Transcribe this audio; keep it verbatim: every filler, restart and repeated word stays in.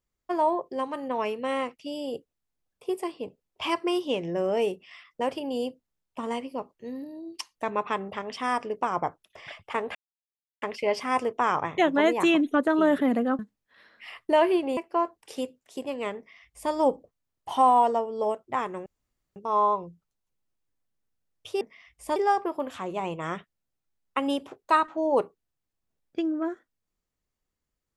แล้วแล้วมันน้อยมากที่ที่จะเห็นแทบไม่เห็นเลยแล้วทีนี้ตอนแรกพี่ก็แบบอืมกรรมพันธุ์ทั้งชาติหรือเปล่าแบบทั้งทั้งเชื้อชาติหรือเปล่าอ่ะอยากได้ก็ไม่อยากจีนเขาจังเลยค่ะอยากได้ก็แล้วทีนี้ก็คิดคิดอย่างนั้นสรุปพอเราลดด่านน้องตองพี่ซัลเลอร์เป็นคนขายใหญ่นะอันนี้กล้าพูดจริงปะ